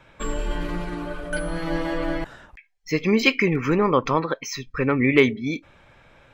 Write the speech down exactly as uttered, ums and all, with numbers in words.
Cette musique que nous venons d'entendre se prénomme Lullaby.